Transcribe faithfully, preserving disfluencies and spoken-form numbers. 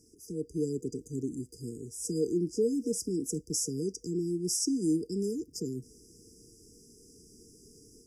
four p alba dot co dot uk. So enjoy this month's episode, and I will see you in the outro.